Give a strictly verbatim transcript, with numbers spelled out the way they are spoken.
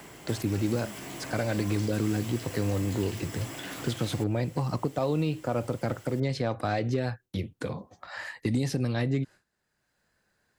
Terus tiba-tiba sekarang ada game baru lagi Pokemon Go gitu. Terus pas aku main, oh aku tahu nih karakter-karakternya siapa aja gitu. Jadinya seneng aja.